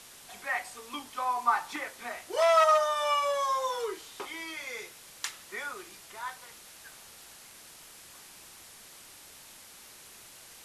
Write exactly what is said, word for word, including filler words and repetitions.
Back, salute to all my jetpacks. Woo! Shit! Dude, he got that.